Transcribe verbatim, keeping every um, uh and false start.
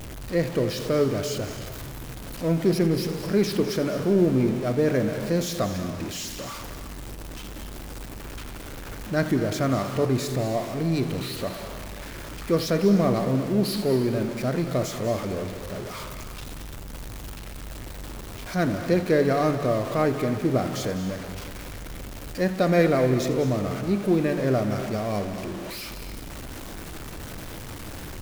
Ehtoispöydässä on kysymys Kristuksen ruumiin ja veren testamentista. Näkyvä sana todistaa liitosta, jossa Jumala on uskollinen ja rikas lahjoittaja. Hän tekee ja antaa kaiken hyväksemme, että meillä olisi omana ikuinen elämä ja autuus.